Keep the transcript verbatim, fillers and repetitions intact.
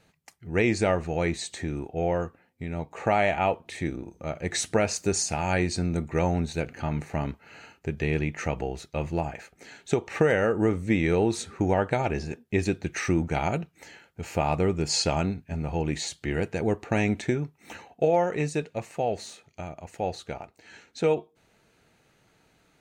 raise our voice to, or, you know, cry out to, uh, express the sighs and the groans that come from the daily troubles of life. So prayer reveals who our God is. Is it the true God, the Father, the Son, and the Holy Spirit that we're praying to? Or is it a false, uh, a false God? So